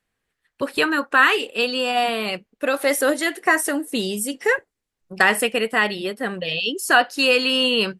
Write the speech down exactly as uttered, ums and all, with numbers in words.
Porque o meu pai, ele é professor de educação física da secretaria também, só que ele